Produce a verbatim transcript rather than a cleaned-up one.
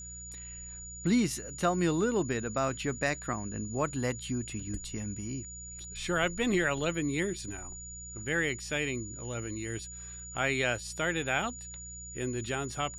Please tell me a little bit about your background and what led you to U T M B. Sure. I've been here eleven years now. A very exciting eleven years. I uh, started out in the Johns Hopkins